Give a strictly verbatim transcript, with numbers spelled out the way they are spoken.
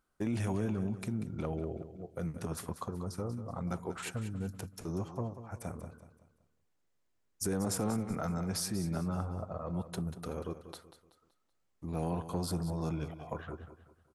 ايه الهواية اللي ممكن لو انت بتفكر مثلا عندك اوبشن ان انت بتضيفها هتعملها؟ زي مثلا انا نفسي ان انا انط من الطيارات، اللي هو القفز المظلي الحر ده.